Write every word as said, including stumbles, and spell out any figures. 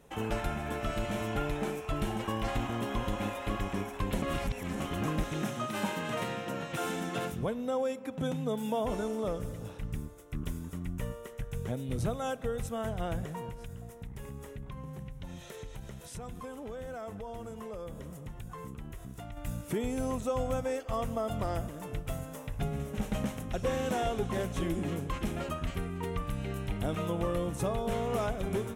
When I wake up in the morning, love, and the sunlight burns my eyes, something without warning, love, feels so heavy on my mind. And then I look at you, and the world's alright with